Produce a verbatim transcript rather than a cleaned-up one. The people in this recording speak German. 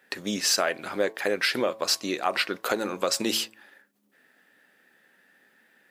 Devis sein. Da haben wir keinen Schimmer, was die anstellen können und was nicht.